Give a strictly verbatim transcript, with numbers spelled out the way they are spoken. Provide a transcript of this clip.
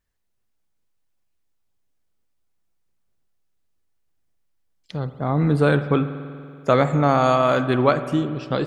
طب يا عم زي الفل. طب احنا دلوقتي مش ناقص